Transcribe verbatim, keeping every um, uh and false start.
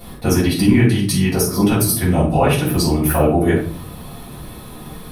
Tatsächlich Dinge, die, die das Gesundheitssystem dann bräuchte für so einen Fall, wo wir